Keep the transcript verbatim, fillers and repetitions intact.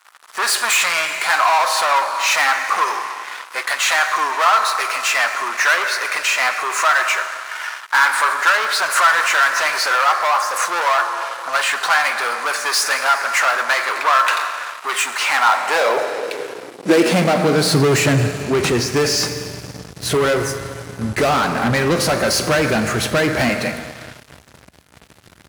This machine can also shampoo. It can shampoo rugs, it can shampoo drapes, it can shampoo furniture. And for drapes and furniture and things that are up off the floor, unless you're planning to lift this thing up and try to make it work, which you cannot do, they came up with a solution which is this sort of gun. I mean, it looks like a spray gun for spray painting.